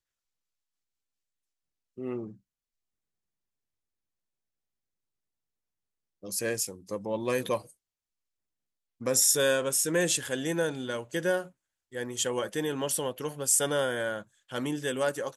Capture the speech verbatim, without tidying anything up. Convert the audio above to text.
امم. اساسا طب والله تحفه. بس بس ماشي، خلينا لو كده. يعني شوقتني المرسى مطروح، بس انا هميل دلوقتي